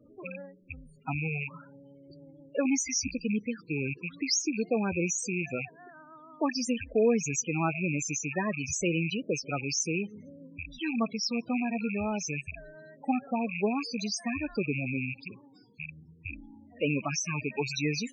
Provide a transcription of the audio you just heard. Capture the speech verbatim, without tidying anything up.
Amor, eu necessito que me perdoe por ter sido tão agressiva, por dizer coisas que não havia necessidade de serem ditas para você, que é uma pessoa tão maravilhosa, com a qual gosto de estar a todo momento. Tenho passado por dias difíceis.